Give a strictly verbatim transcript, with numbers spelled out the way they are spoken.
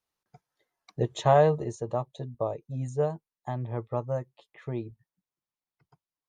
The child is adopted by Isa and her brother Creed.